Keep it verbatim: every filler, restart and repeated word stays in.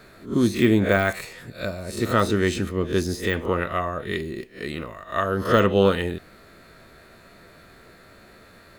who's giving back uh, to conservation from a business standpoint are, you know, are incredible. And